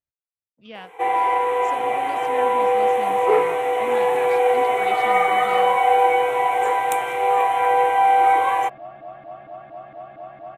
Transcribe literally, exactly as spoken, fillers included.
Yeah. So for the listener who's listening saying, "Oh my gosh, integration video